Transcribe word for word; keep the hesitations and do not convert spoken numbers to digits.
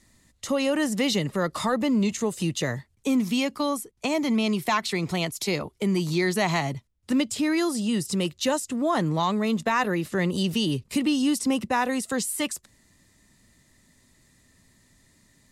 Toyota's vision for a carbon-neutral future. In vehicles and in manufacturing plants, too, in the years ahead. The materials used to make just one long-range battery for an E V could be used to make batteries for six